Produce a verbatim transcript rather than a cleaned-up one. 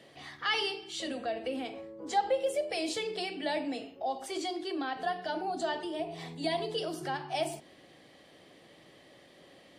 आइए शुरू करते हैं। जब भी किसी पेशेंट के ब्लड में ऑक्सीजन की मात्रा कम हो जाती है, यानी कि उसका एस